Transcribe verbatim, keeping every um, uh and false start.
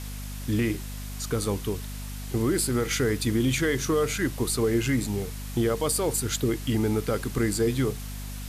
«Ли», – сказал тот, – «вы совершаете величайшую ошибку в своей жизни. Я опасался, что именно так и произойдет».